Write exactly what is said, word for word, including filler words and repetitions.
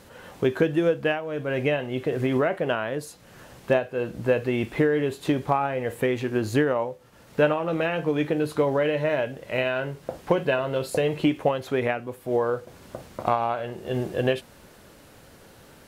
We could do it that way, but again, you can, if you recognize that the, that the period is two pi and your phase shift is zero, then automatically we can just go right ahead and put down those same key points we had before uh, in, in initial.